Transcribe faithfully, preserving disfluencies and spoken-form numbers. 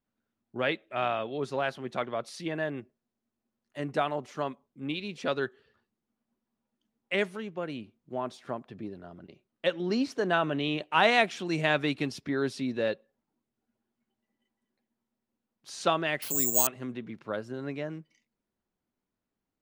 right? Uh, what was the last one we talked about? C N N and Donald Trump need each other. Everybody wants Trump to be the nominee, at least the nominee. I actually have a conspiracy that some actually want him to be president again.